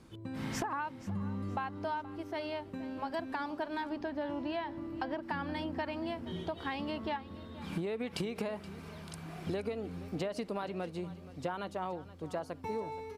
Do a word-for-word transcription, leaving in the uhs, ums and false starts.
साहब, बात तो आपकी सही है, मगर काम करना भी तो जरूरी है। अगर काम नहीं करेंगे तो खाएंगे क्या? ये भी ठीक है, लेकिन जैसी तुम्हारी मर्जी, जाना चाहो तो जा सकती हो।